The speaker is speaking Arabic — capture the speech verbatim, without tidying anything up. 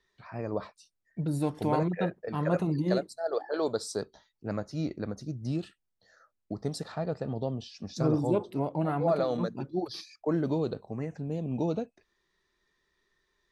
حاجه لوحدي. بالظبط. خد بالك، وعامة عامة الكلام الكلام دي سهل وحلو، بس لما تيجي لما تيجي تدير وتمسك حاجه، تلاقي الموضوع مش مش ما سهل خالص. بالظبط، وانا عامة الموضوع لو ما موافقك. اديتوش كل جهدك و100% من جهدك،